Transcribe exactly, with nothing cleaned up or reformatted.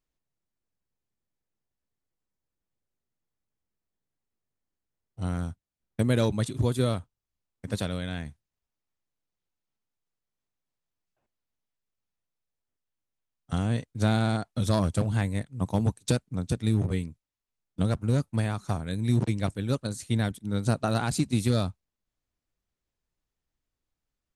À, thế mày đầu mày chịu thua chưa? Người ta trả lời này. Đấy, ra do ở trong hành ấy nó có một cái chất là chất lưu huỳnh, nó gặp nước mày khở đến lưu huỳnh gặp với nước là khi nào nó ra, tạo ra axit gì chưa?